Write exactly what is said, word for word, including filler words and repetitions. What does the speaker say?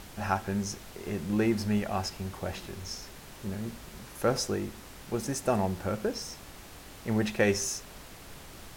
happens, it leaves me asking questions. You know, firstly, was this done on purpose? In which case,